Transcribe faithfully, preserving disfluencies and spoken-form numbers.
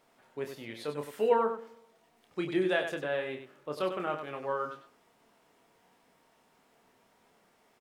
with you. So before we do that today, let's open up in a word.